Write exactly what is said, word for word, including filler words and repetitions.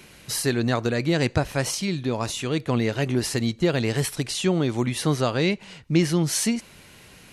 C'est le nerf de la guerre et pas facile de rassurer quand les règles sanitaires et les restrictions évoluent sans arrêt, mais on sait